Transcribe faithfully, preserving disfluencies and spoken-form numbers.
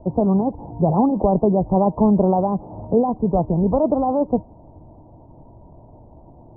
Este lunes, ya a la una y cuarto, ya estaba controlada la situación. Y por otro lado, este